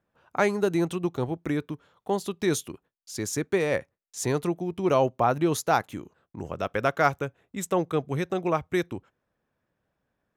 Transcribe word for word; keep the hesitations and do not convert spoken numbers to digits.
Ainda dentro do campo preto, consta o texto C C P E, Centro Cultural Padre Eustáquio. No rodapé da carta está um campo retangular preto